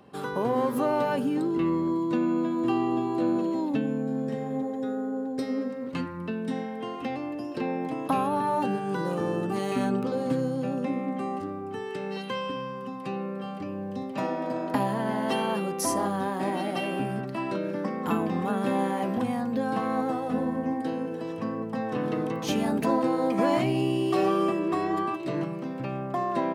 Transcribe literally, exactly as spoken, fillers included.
over you. All alone and blue, outside on my window, gentle rain